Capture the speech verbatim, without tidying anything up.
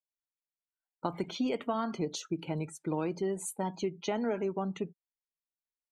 But the key advantage we can exploit is that you generally want to